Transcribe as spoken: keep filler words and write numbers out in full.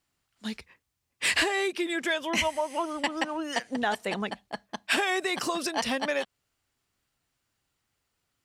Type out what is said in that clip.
I'm like, hey, can you transfer someone? Nothing. I'm like, hey, they close in ten minutes.